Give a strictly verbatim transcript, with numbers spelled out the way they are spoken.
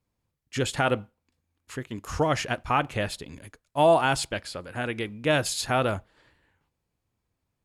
just how to freaking crush at podcasting, like all aspects of it, how to get guests, how to